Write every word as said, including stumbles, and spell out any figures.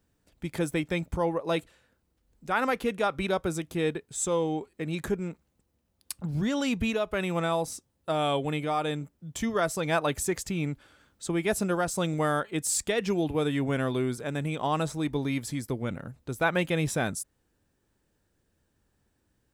because they think pro like Dynamite Kid got beat up as a kid, so and he couldn't really beat up anyone else uh, when he got into wrestling at like sixteen. So he gets into wrestling where it's scheduled whether you win or lose, and then he honestly believes he's the winner. Does that make any sense?